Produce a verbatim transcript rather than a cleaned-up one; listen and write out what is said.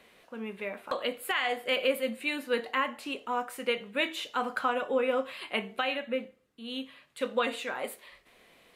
Let me verify. It says it is infused with antioxidant rich avocado oil and vitamin E to moisturize.